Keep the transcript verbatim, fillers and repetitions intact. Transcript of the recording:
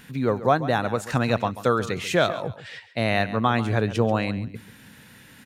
give you a rundown of what's coming up on Thursday's show and remind you how to join